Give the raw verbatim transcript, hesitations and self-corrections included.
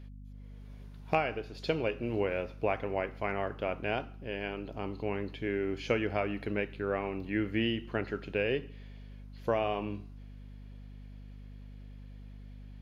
Hi, this is Tim Layton with black and white fine art dot net, and I'm going to show you how you can make your own U V printer today from